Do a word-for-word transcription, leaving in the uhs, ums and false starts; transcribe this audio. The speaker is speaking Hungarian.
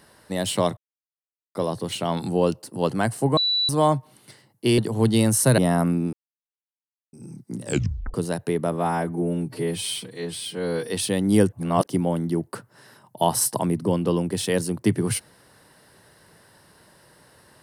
ilyen sarkalatosan volt, volt megfogalmazva, és hogy én szeretem közepébe vágunk, és, és, és nyíltan kimondjuk azt, amit gondolunk és érzünk, tipikus